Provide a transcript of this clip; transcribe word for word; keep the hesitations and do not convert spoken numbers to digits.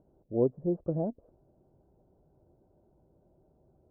Swordfish, perhaps?